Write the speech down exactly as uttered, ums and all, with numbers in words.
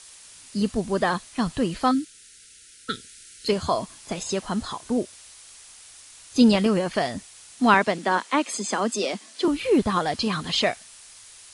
一步步的让对方，最后再携款跑路。今年六月份，墨尔本的 X 小姐就遇到了这样的事儿。